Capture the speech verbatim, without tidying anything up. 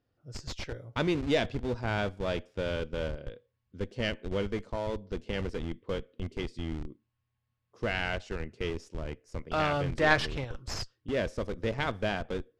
This is true. I mean, yeah, people have like the the the cam. What are they called? The cameras that you put in case you crash or in case like something um, happens. Dash cams. Yeah, stuff like they have that, but